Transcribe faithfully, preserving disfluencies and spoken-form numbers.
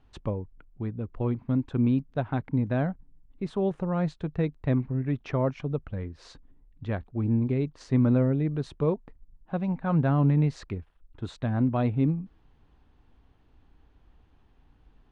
spoke with appointment to meet the hackney there, is authorized to take temporary charge of the place. Jack Wingate similarly bespoke, having come down in his skiff to stand by him